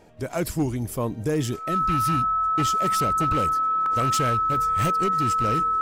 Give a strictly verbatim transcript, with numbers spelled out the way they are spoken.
De uitvoering van deze M P V is extra compleet, dankzij het head-up display